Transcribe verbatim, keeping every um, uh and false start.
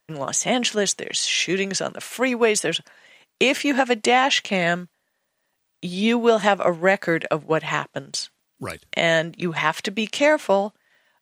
in Los Angeles. There's shootings on the freeways. There's, if you have a dash cam, you will have a record of what happens. Right. And you have to be careful